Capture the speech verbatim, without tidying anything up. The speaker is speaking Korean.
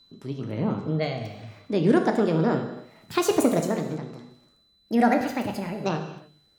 분위기인 거예요. 네. 근데 유럽 같은 경우는 팔십 퍼센트가 진화를 못한답니다. 유럽은 팔십 퍼센트가 진화를? 네.